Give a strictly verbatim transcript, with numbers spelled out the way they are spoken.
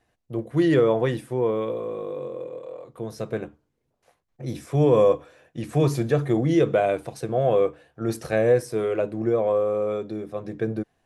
Donc oui, euh, en vrai, il faut... euh, comment ça s'appelle? Il faut, euh, il faut se dire que oui, bah, forcément, euh, le stress, euh, la douleur euh, de, enfin, des peines de